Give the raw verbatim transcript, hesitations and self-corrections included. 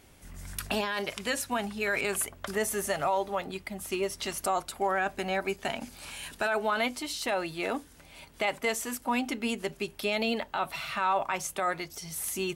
And this one here is, this is an old one. You can see it's just all tore up and everything. But I wanted to show you that this is going to be the beginning of how I started to see